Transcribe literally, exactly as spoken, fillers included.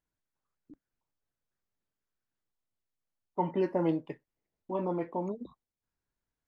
completamente. Bueno, me comí